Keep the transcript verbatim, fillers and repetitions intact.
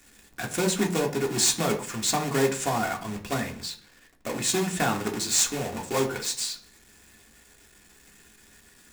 At first we thought that it was smoke from some great fire on the plains, but we soon found that it was a swarm of locusts.